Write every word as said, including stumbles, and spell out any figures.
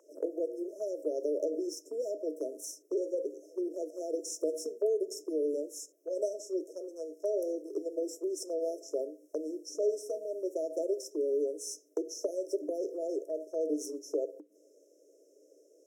when you have, rather, of these two applicants who have, who have had extensive board experience, one actually coming in third in the most recent election, and you chose someone without that experience, it shines a bright light on partisanship.